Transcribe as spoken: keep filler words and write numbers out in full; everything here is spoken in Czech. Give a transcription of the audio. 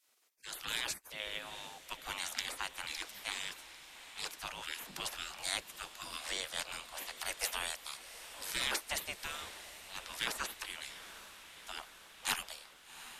Zvláště u pokojného patriarcha, ktorú vás poslal niekto, koho vy v jednom kuse predstavujete. Vážte si to, lebo vás zastrelí. To nerobí.